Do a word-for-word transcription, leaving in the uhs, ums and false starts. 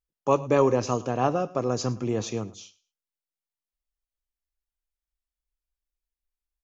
Pot veure's alterada per les ampliacions.